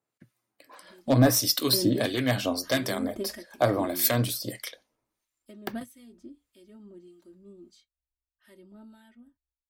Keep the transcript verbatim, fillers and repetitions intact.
On assiste aussi à l'émergence d'Internet avant la fin du siècle.